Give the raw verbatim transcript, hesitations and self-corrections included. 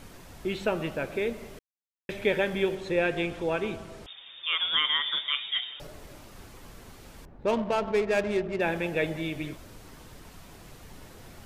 izan ditake, ezkerren bihurtzea jainkoari. Zon bat beidari ez dira hemen gaindi bil.